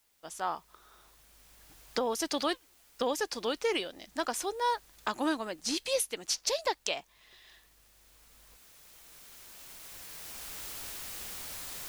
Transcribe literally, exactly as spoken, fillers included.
がさ、どうせ届い、どうせ届いてるよね。なんかそんな、あ、ごめんごめん。ジーピーエス って今ちっちゃいんだっけ？